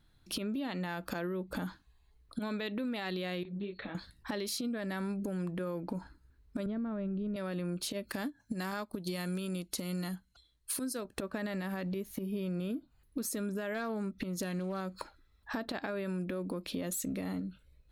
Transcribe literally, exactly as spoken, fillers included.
Kimbia na akaruka. Ng'ombe dume aliaibika. Alishindwa na mbu mdogo. Wanyama wengine walimcheka na hakujiamini tena. Funzo kutokana na hadithi hii ni usimdharau mpinzani wako, hata awe mdogo kiasi gani.